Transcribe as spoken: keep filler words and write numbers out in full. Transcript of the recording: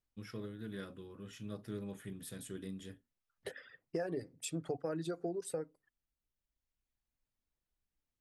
Olmuş olabilir ya, doğru. Şimdi hatırladım o filmi sen söyleyince. Yani şimdi toparlayacak olursak